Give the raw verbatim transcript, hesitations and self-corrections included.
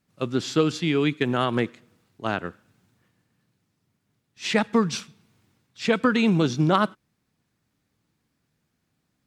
of the socioeconomic ladder. Shepherds, shepherding was not